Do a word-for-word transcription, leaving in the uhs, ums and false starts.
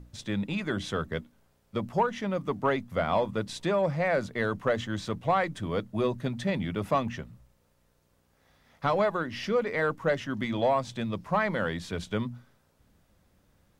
In either circuit, the portion of the brake valve that still has air pressure supplied to it will continue to function. However, should air pressure be lost in the primary system,